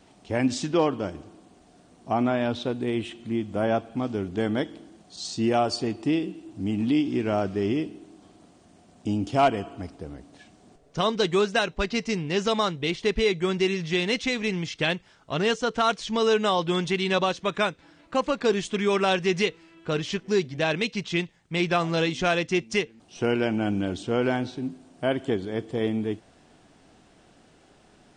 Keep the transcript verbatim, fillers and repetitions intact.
Kendisi de oradaydı. Anayasa değişikliği dayatmadır demek, siyaseti, milli iradeyi inkar etmek demektir. Tam da gözler paketin ne zaman Beştepe'ye gönderileceğine çevrilmişken anayasa tartışmalarını aldı önceliğine başbakan. Kafa karıştırıyorlar dedi. Karışıklığı gidermek için meydanlara işaret etti. Söylenenler söylensin, herkes eteğinde